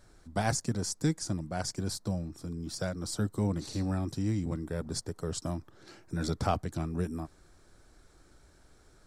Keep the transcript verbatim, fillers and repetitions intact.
basket of sticks and a basket of stones, and you sat in a circle and it came around to you. You went and grabbed a stick or a stone, and there's a topic on written on.